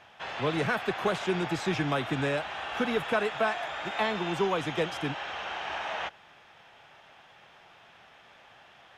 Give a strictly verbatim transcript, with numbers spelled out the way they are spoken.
Well, you have to question the decision-making there. Could he have cut it back? The angle was always against him.